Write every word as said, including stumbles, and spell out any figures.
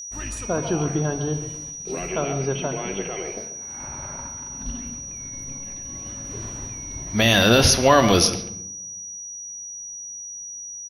Uh, Juba behind you. Roger oh, he's that. Lines are coming. Man, this swarm was